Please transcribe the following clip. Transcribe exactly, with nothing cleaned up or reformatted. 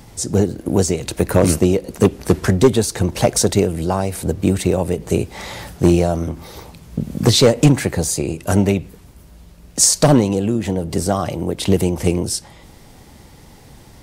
was it, because mm. the, the the prodigious complexity of life, the beauty of it, the the um, the sheer intricacy and the stunning illusion of design which living things